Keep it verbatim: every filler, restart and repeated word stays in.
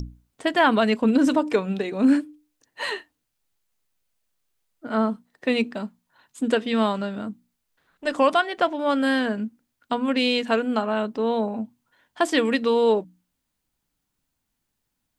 최대한 많이 걷는 수밖에 없는데, 이거는. 아, 그니까. 진짜 비만 안 오면. 근데 걸어 다니다 보면은 아무리 다른 나라여도 사실 우리도